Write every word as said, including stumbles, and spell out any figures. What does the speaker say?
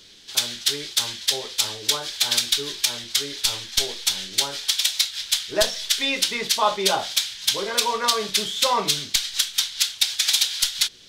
and three and four and one and two and three and four and one. Let's speed this puppy up. We're gonna go now into song.